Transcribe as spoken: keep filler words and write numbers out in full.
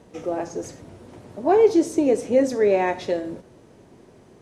Glasses. What did you see as his reaction